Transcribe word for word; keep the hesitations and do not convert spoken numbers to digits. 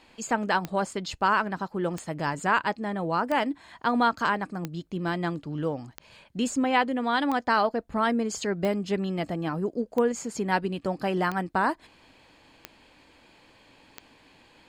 Isang daang hostage pa ang nakakulong sa Gaza at nanawagan ang mga kaanak ng biktima ng tulong. Dismayado naman ang mga tao kay Prime Minister Benjamin Netanyahu ukol sa sinabi nitong kailangan pa